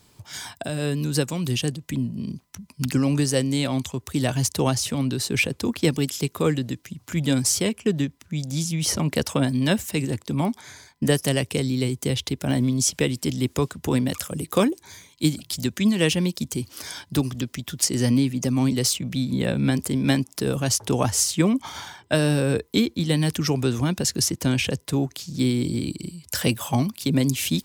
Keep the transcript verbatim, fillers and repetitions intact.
Euh, nous avons déjà depuis de longues années entrepris la restauration de ce château qui abrite l'école depuis plus d'un siècle, depuis dix-huit cent quatre-vingt-neuf exactement, date à laquelle il a été acheté par la municipalité de l'époque pour y mettre l'école, et qui depuis ne l'a jamais quitté. Donc depuis toutes ces années, évidemment, il a subi maintes et maintes restaurations, euh, et il en a toujours besoin parce que c'est un château qui est très grand, qui est magnifique,